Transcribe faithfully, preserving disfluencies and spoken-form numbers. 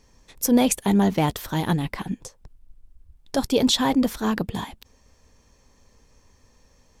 zunächst einmal wertfrei anerkannt. Doch die entscheidende Frage bleibt: